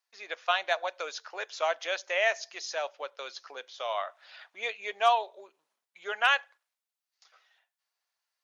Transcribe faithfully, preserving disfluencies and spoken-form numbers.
easy to find out what those clips are. Just ask yourself what those clips are. You, you know, you're not